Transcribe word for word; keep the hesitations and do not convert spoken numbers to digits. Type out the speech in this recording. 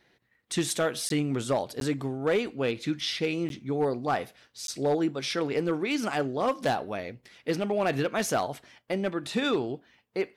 to start seeing results. It's a great way to change your life slowly but surely. And the reason I love that way is, number one, I did it myself. And number two, it